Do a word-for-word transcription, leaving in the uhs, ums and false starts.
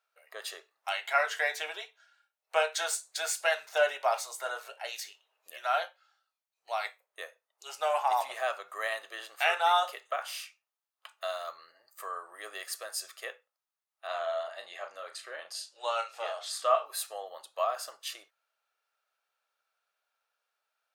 Go cheap. I encourage creativity, but just just spend thirty bucks instead of eighty. Yeah. You know, like yeah, there's no harm. If you have a grand vision for and, a big uh, kit bash, um, for a really expensive kit, uh, and you have no experience, learn first. Yeah, start with smaller ones. Buy some cheap.